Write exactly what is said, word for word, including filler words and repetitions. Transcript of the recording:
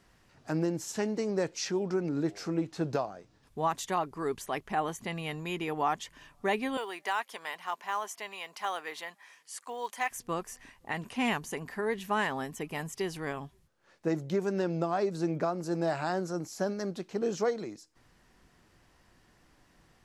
and then sending their children literally to die. Watchdog groups like Palestinian Media Watch regularly document how Palestinian television, school textbooks, and camps encourage violence against Israel. They've given them knives and guns in their hands and sent them to kill Israelis.